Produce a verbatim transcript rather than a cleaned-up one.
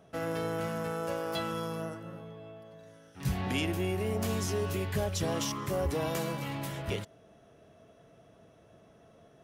Birbirimize birkaç aşk kadar